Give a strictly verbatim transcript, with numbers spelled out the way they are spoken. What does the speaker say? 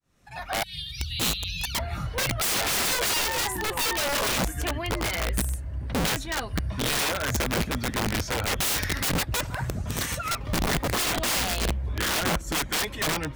To win this. No joke. Yeah, I said my kids are going to be so happy. Yeah, so thank you, Hunter.